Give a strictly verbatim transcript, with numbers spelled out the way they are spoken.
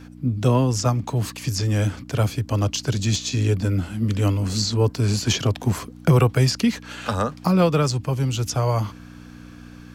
Do zamku w Kwidzynie trafi ponad czterdzieści jeden milionów złotych ze środków europejskich, Aha. ale od razu powiem, że cała